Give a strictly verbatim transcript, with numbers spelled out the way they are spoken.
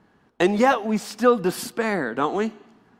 And yet we still despair, don't we?